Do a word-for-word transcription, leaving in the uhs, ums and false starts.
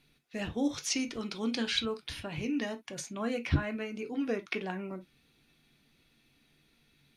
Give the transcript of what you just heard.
Wer hochzieht und runterschluckt, verhindert, dass neue Keime in die Umwelt gelangen und